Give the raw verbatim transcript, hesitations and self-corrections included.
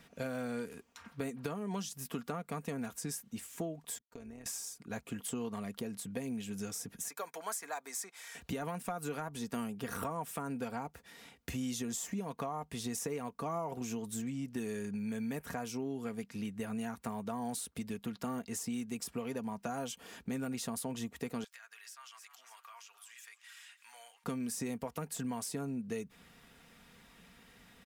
Euh, ben, d'un, moi, je dis tout le temps, quand tu es un artiste, il faut que tu connaisses la culture dans laquelle tu baignes. Je veux dire, c'est, c'est comme, pour moi, c'est l'A B C. Puis avant de faire du rap, j'étais un grand fan de rap. Puis je le suis encore, puis j'essaye encore aujourd'hui de me mettre à jour avec les dernières tendances, puis de tout le temps essayer d'explorer davantage. Même dans les chansons que j'écoutais quand j'étais adolescent, j'en découvre encore aujourd'hui. Fait que mon, comme c'est important que tu le mentionnes, d'être